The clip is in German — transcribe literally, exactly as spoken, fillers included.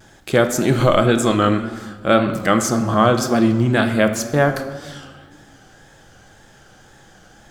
Kerzen überall, sondern ähm, ganz normal. Das war die Nina Herzberg.